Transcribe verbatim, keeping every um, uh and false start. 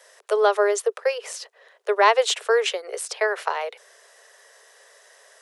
The lover is the priest. The ravaged virgin is terrified.